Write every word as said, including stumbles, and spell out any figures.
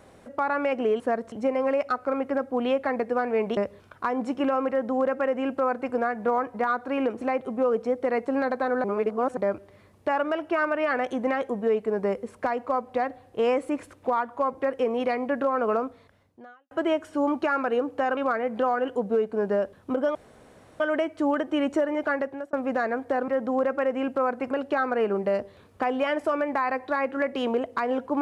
പാറ മേഖലയിൽ സെർച്ച് ജനങ്ങളെ ആക്രമിക്കുന്ന പുലിയെ കണ്ടെത്തുവാൻ വേണ്ടി അഞ്ച് കിലോമീറ്റർ ദൂരപരിധിയിൽ പ്രവർത്തിക്കുന്ന ഡ്രോൺ രാത്രിയിലും ലൈറ്റ് ഉപയോഗിച്ച് തെരച്ചിൽ നടത്താനുള്ള തെർമൽ ക്യാമറയാണ് ഇതിനായി ഉപയോഗിക്കുന്നത്. സ്കൈകോപ്റ്റർ, എ സിക്സ് ക്വാഡ്കോപ്റ്റർ എന്നീ രണ്ട് ഡ്രോണുകളും നാൽപ്പത് എക്സ് സൂം ക്യാമറയും തെർമലുമാണ് ഡ്രോണിൽ ഉപയോഗിക്കുന്നത്. മൃഗങ്ങളുടെ ചൂട് തിരിച്ചറിഞ്ഞ് കണ്ടെത്തുന്ന സംവിധാനം തെർമൽ ദൂരപരിധിയിൽ പ്രവർത്തിക്കുന്ന ക്യാമറയിലുണ്ട്. കല്യാൺ സോമൻ ഡയറക്ടറായിട്ടുള്ള ടീമിൽ അനിൽകുമാർ